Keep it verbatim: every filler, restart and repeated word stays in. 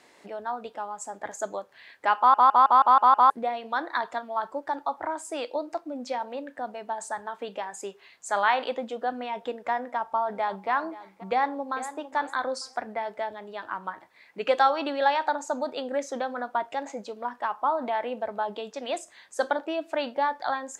di kawasan tersebut. Kapal Diamond akan melakukan operasi untuk menjamin kebebasan navigasi. Selain itu juga meyakinkan kapal dagang dan memastikan arus perdagangan yang aman. Diketahui di wilayah tersebut Inggris sudah menempatkan sejumlah kapal dari berbagai jenis seperti frigat, Landscape